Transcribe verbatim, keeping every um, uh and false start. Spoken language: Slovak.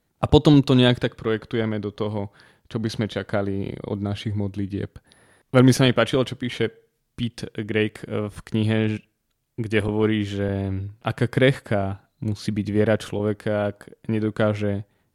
A potom to nejak tak projektujeme do toho, čo by sme čakali od našich modlitieb. Veľmi sa mi páčilo, čo píše Pete Greig v knihe, kde hovorí, že aká krehká musí byť viera človeka, ak nedokáže